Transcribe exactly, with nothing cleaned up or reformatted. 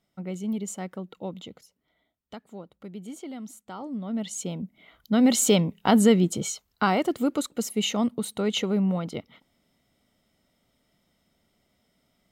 в магазине Recycled Objects. Так вот, победителем стал номер семь. Номер семь. Отзовитесь. А этот выпуск посвящен устойчивой моде.